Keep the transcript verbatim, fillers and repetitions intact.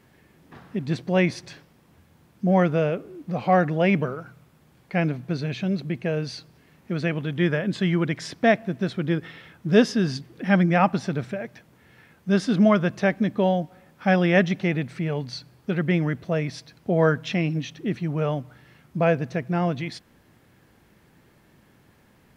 It displaced more the, the hard labor kind of positions because it was able to do that. And so you would expect that this would do that. This is having the opposite effect. This is more the technical, highly educated fields that are being replaced or changed, if you will, by the technologies.